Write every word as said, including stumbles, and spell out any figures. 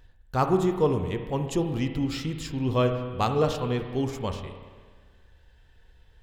কাগজে কলমে পঞ্চম ঋতু শীত শুরু হয় বাংলা সনের পৌষ মাসে।